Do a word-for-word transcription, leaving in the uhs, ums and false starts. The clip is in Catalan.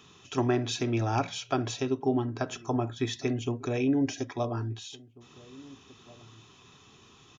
Instruments similars van ser documentats com a existents a Ucraïna un segle abans.